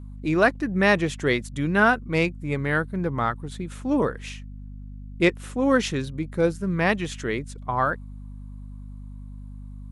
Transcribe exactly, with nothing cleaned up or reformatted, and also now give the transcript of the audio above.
Elected magistrates do not make the American democracy flourish. It flourishes because the magistrates are